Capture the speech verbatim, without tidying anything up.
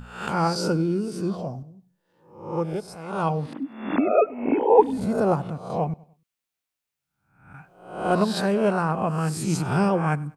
ซื้อซื้อของบนเว็บไซต์เราที่ตลาด .com เราต้องใช้เวลาประมาณสี่สิบห้าวัน